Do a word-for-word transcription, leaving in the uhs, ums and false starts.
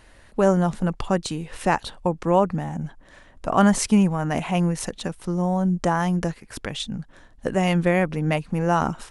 well enough on a podgy, fat or broad man, but on a skinny one they hang with such a forlorn, dying duck expression that they invariably make me laugh.